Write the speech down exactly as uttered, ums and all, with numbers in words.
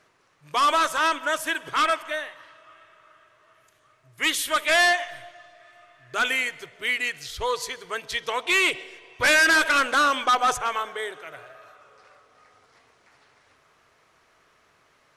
बाबा साहब न सिर्फ भारत के, विश्व के दलित, पीड़ित, शोषित, वंचितों की प्रेरणा का नाम बाबा साहब आंबेडकर है।